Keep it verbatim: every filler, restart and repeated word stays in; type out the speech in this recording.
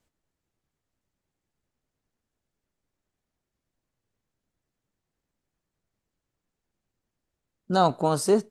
Não, com certeza.